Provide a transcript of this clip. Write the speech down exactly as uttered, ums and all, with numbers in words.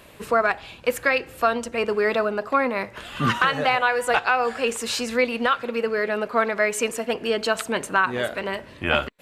before about it's great fun to play the weirdo in the corner. And then I was like, oh, okay, so she's really not going to be the weirdo in the corner very soon. So I think the adjustment to that yeah. has been a... Yeah.